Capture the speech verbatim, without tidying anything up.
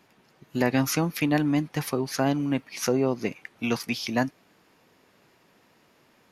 La canción finalmente fue usada en un episodio de "Los Vigilantes".